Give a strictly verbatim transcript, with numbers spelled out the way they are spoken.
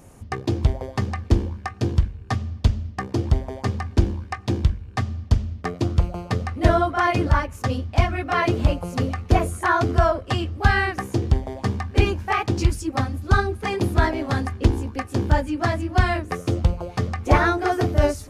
Nobody likes me, everybody hates me. Guess I'll go eat worms. Big, fat, juicy ones, long, thin, slimy ones, itsy bitsy, fuzzy, wuzzy worms. Down goes the first